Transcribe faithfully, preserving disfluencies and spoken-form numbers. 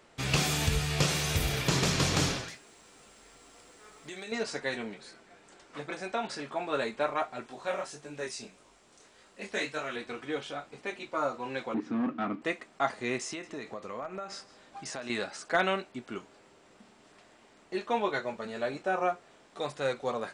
Bienvenidos a Cairo Music. Les presentamos el combo de la guitarra Alpujarra setenta y cinco. Esta guitarra electrocriolla está equipada con un ecualizador Artec A G E siete de cuatro bandas y salidas Canon y plug. El combo que acompaña a la guitarra consta de cuerdas